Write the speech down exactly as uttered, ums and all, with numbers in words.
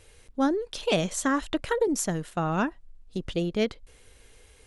"One kiss after coming so far?" he pleaded.